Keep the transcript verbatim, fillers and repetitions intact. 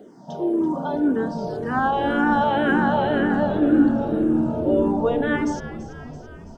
to understand. For when I